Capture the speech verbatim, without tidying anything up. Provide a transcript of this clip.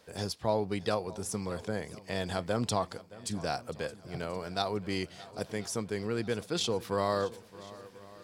has probably dealt with a similar thing, and have them talk to that a bit, you know, and that would be, I think, something really beneficial for our